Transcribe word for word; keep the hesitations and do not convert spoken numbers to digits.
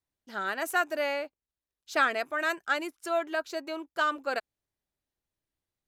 ल्हान आसात रे, शाणेपणान आनी चड लक्ष दिवन काम करात.